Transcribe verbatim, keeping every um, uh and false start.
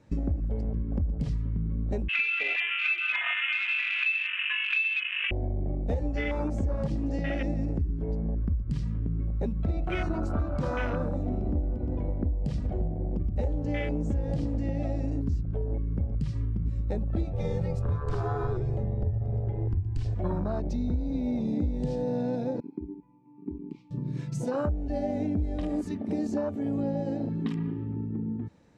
And, endings ended, and beginnings begun. Endings ended, and beginnings begun. Oh my dear, Sunday music is everywhere.